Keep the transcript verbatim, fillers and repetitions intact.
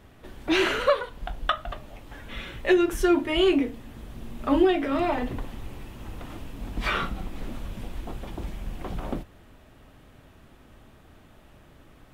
It looks so big. Oh my god.